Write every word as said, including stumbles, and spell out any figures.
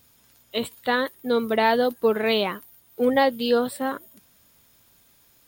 Está nombrado por Rea, una diosa griega.